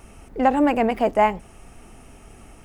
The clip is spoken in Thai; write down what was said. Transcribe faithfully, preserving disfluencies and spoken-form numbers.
แล้วทำไมแกไม่เคยแจ้ง